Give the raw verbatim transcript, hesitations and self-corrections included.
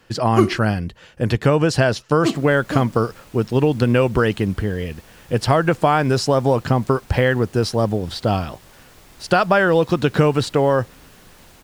is on trend, and Tecovas has first wear comfort with little to no break-in period. It's hard to find this level of comfort paired with this level of style. Stop by your local Tecovas store